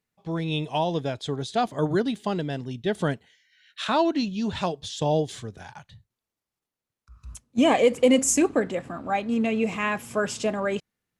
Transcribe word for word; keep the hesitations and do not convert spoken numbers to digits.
upbringing, all of that sort of stuff are really fundamentally different. How do you help solve for that? Yeah, it's and it's super different, right? You know, you have first generation